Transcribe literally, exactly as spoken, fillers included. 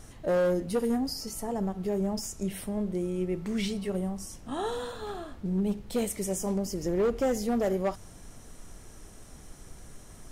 Euh, Duriance, c'est ça, la marque Duriance, ils font des bougies Duriance. Oh, mais qu'est-ce que ça sent bon, si vous avez l'occasion d'aller voir